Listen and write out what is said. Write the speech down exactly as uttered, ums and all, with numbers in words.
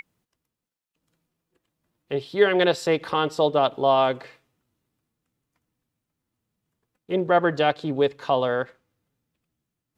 And here I'm going to say console.log in rubber ducky with color